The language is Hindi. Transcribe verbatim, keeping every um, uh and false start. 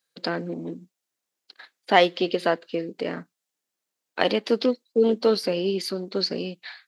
पता नहीं। साइकी के साथ खेलते हैं। अरे तो तू सुन तो सही, सुन तो सही।